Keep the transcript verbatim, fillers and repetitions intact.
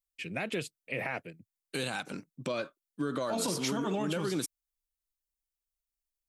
That just it happened. It happened, but regardless, also Trevor we're, Lawrence we're never was, gonna.